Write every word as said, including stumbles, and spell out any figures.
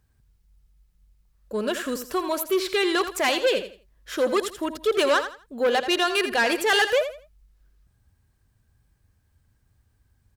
কোনো সুস্থ মস্তিষ্কের লোক চাইবে সবুজ ফুটকি দেওয়া গোলাপি রঙের গাড়ি চালাতে?